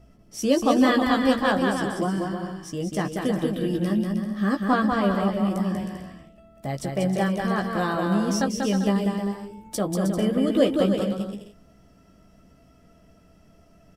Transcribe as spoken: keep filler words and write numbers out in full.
เสียงของนางทำให้ข้ารู้สึกว่าเสียงจากเครื่องดนตรีนั้นหาความไพเราะไม่ได้แต่จะเป็นดังข้ากล่าวนี้สักเพียงใดเจ้าเมืองไปรู้ด้วยตนเอง